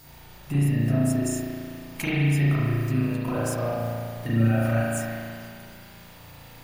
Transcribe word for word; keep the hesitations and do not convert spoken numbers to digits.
Desde entonces, Kevin se convirtió en el corazón de Nueva Francia.